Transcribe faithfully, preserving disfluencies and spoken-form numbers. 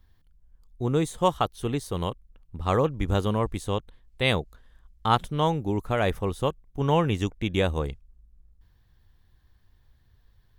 ঊনৈশ শ সাতচল্লিছ চনত ভাৰত বিভাজনৰ পিছত তেওঁক আঠ নং গোৰ্খা ৰাইফলছত পুনৰ নিযুক্তি দিয়া হয়।